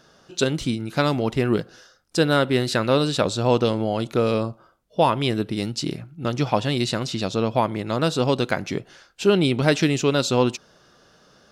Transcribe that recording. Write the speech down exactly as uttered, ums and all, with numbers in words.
整体你看到摩天轮在那边，想到的是小时候的某一个画面的连结，那就好像也想起小时候的画面，然后那时候的感觉，虽然你不太确定说那时候的